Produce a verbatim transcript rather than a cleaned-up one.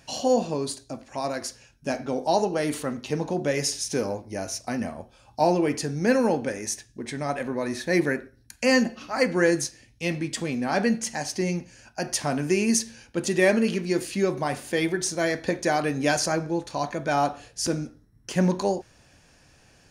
whole host of products that go all the way from chemical-based still, yes, I know, all the way to mineral-based, which are not everybody's favorite, and hybrids in between. Now, I've been testing a ton of these, but today I'm going to give you a few of my favorites that I have picked out. And yes, I will talk about some chemical